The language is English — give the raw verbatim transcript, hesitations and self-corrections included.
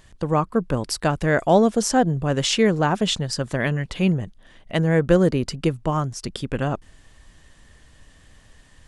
The Rockerbilts got there all of a sudden by the sheer lavishness of their entertainment and their ability to give bonds to keep it up.